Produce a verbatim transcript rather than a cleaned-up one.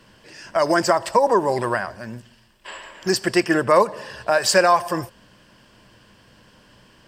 Uh, once October rolled around, and this particular boat uh, set off from